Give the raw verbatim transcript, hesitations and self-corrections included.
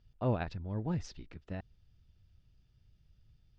Oh, Atamor, why speak of that?